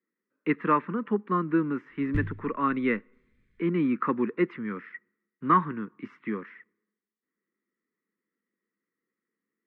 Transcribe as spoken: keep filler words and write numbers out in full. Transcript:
Etrafına toplandığımız hizmet-i Kur'aniye eneyi kabul etmiyor, nahnu istiyor.